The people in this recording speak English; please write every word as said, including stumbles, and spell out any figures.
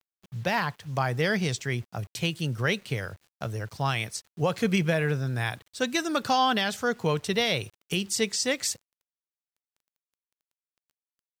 backed by their history of taking great care of their clients. What could be better than that? So give them a call and ask for a quote today. eight six six,